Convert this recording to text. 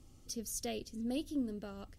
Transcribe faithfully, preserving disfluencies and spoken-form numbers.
state is making them bark,